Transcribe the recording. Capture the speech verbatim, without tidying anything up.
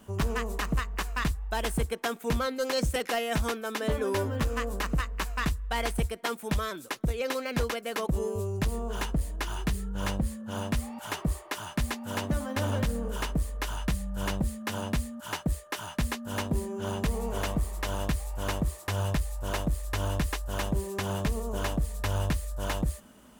Uh, parece que están fumando en ese callejón, dame luz. Parece que están fumando, estoy en una nube de Goku.